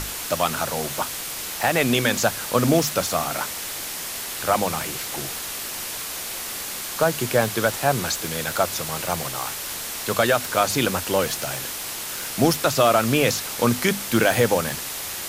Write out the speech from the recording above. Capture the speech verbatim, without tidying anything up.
vanha rouva. Hänen nimensä on Mustasaara. Ramona hihkuu. Kaikki kääntyvät hämmästyneinä katsomaan Ramonaa, joka jatkaa silmät loistaen. Mustasaaran mies on kyttyrähevonen,